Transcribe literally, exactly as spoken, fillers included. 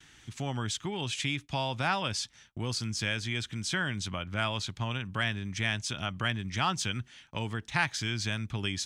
Former schools chief Paul Vallis. Wilson says he has concerns about Vallis opponent Brandon, Jansen, uh, Brandon Johnson over taxes and police